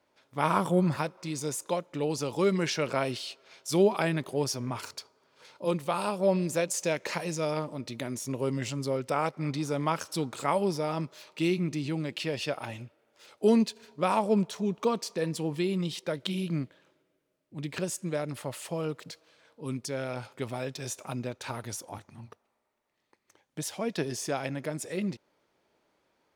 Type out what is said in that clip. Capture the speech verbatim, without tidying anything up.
Warum hat dieses gottlose römische Reich so eine große Macht? Und warum setzt der Kaiser und die ganzen römischen Soldaten diese Macht so grausam gegen die junge Kirche ein? Und warum tut Gott denn so wenig dagegen? Und die Christen werden verfolgt und äh, Gewalt ist an der Tagesordnung. Bis heute ist ja eine ganz ähnliche